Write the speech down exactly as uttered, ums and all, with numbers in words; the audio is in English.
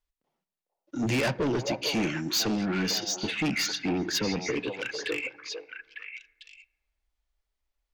The epileptic hymn summarizes the feast being celebrated that day.